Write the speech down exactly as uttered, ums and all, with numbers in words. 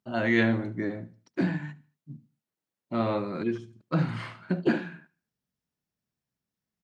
آه جامد، جامد. آه قشطة.